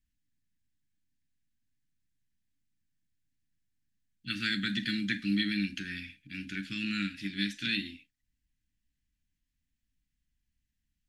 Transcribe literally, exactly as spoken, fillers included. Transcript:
O sea, que prácticamente conviven entre, entre fauna silvestre y...